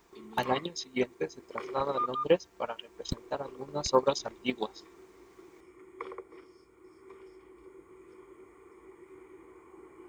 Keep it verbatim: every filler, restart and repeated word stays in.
Al año siguiente se traslada a Londres para representar algunas obras antiguas.